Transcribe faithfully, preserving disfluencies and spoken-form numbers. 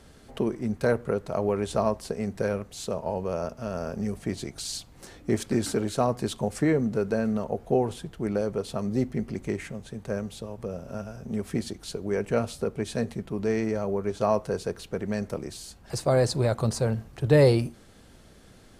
to interpret our results in terms of uh, uh, new physics. If this result is confirmed, then of course it will have uh, some deep implications in terms of uh, uh, new physics. We are just uh, presenting today our result as experimentalists. As far as we are concerned today,